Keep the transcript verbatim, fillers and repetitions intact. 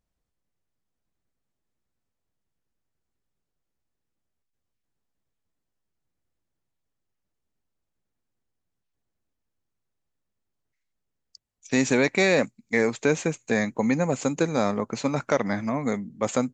Sí, se ve que, que ustedes este, combinan bastante la- lo que son las carnes, ¿no? Que Bastante